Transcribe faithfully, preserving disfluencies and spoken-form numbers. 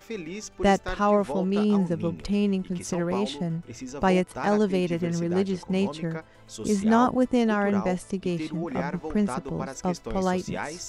That powerful means of obtaining consideration by its elevated and religious nature is not within our investigation of the principles of politeness.